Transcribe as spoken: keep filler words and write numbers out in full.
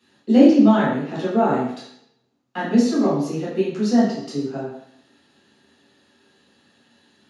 Lady Myrie had arrived, and Mister Romsey had been presented to her.